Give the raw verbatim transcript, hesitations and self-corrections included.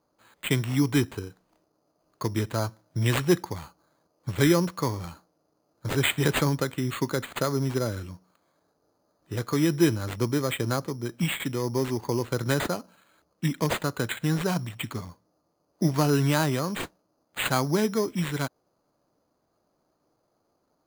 Księgi Judyty. Kobieta niezwykła, wyjątkowa, ze świecą takiej szukać w całym Izraelu. Jako jedyna zdobywa się na to, by iść do obozu Holofernesa i ostatecznie zabić go, uwalniając całego Izraela.